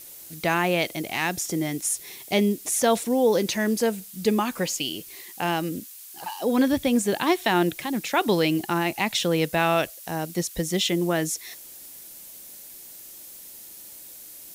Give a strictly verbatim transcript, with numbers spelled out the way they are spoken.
diet and abstinence and self-rule in terms of democracy. Um, one of the things that I found kind of troubling, uh, actually, about uh, this position was